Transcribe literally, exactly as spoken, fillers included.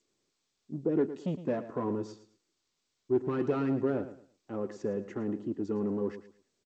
You better keep that promise. With my dying breath, Alex said, trying to keep his own emotion.